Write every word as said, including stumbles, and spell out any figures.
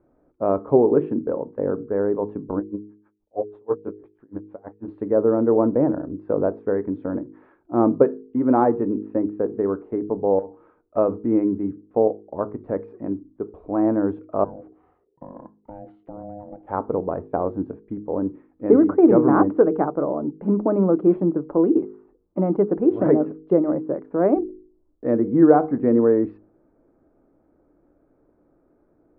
uh, coalition build. They're they're able to bring all sorts of extremist factions together under one banner, and so that's very concerning. Um, but even I didn't think that they were capable of being the full architects and the planners of uh, Capitol by thousands of people. And, and they were the creating maps of the Capitol and pinpointing locations of police in anticipation right. of January sixth, right? And a year after January